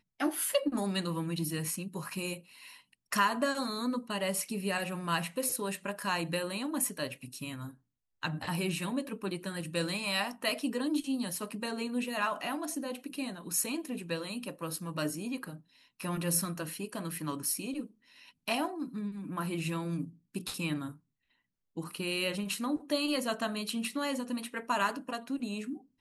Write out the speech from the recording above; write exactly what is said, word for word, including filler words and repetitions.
É um fenômeno, vamos dizer assim, porque cada ano parece que viajam mais pessoas para cá. E Belém é uma cidade pequena. A, a região metropolitana de Belém é até que grandinha, só que Belém, no geral, é uma cidade pequena. O centro de Belém, que é próximo à Basílica, que é onde a Santa fica no final do Círio, é um- um- uma região pequena. Porque a gente não tem exatamente, a gente não é exatamente preparado para turismo.